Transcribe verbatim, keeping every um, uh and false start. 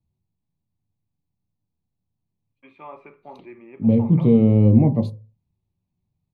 Tu es sur un cette pandémie, Bah pourtant écoute, ça. euh, moi, perso-